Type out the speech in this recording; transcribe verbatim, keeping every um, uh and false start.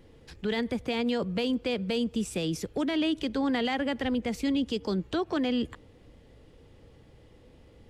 durante este año veinte veintiséis. Una ley que tuvo una larga tramitación y que contó con el